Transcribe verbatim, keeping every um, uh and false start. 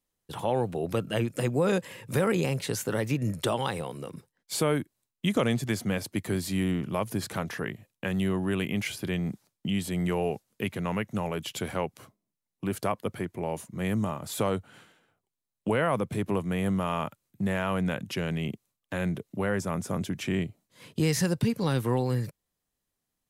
horrible, but they, they were very anxious that I didn't die on them. So you got into this mess because you love this country and you were really interested in using your economic knowledge to help lift up the people of Myanmar. So where are the people of Myanmar now in that journey, and where is Aung San Suu Kyi? Yeah, so the people overall